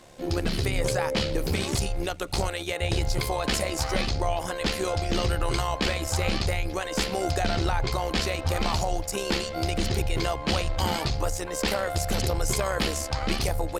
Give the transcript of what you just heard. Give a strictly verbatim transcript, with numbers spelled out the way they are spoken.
When the feds out, the fiends heating up the corner, yeah, they itching for a taste. Straight raw, hundred pure, reloaded on all base. Everything running smooth, got a lock on Jake. And my whole team eating niggas picking up weight on. Busting this curve is customer service. Be careful with